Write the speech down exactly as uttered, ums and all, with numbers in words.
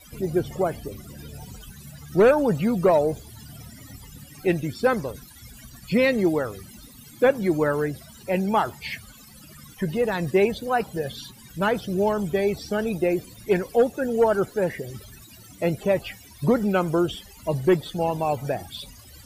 this question. Where would you go in December, January, February, and March to get on days like this, nice warm days, sunny days, in open water fishing and catch good numbers of big smallmouth bass?